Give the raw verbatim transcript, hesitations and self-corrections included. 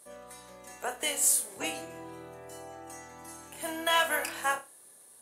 But this we can never happen.